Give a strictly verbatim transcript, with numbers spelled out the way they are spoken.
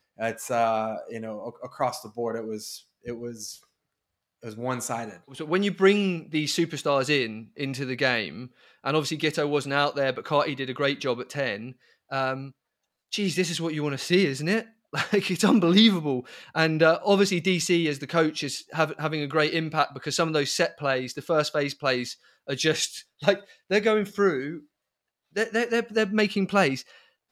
It's, uh, you know, across the board, it was, it was, it was one-sided. So when you bring these superstars in, into the game, and obviously Giteau wasn't out there, but Carty did a great job at ten. Um, geez, this is what you want to see, isn't it? Like, it's unbelievable. And uh, obviously D C as the coach is have, having a great impact, because some of those set plays, the first phase plays, are just like, they're going through, they're, they're, they're making plays.